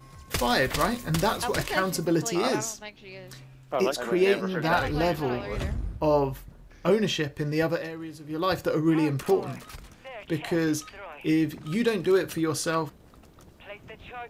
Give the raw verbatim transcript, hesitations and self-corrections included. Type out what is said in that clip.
fired, right? And that's what accountability is. It's creating that level of ownership in the other areas of your life that are really important. Because if you don't do it for yourself,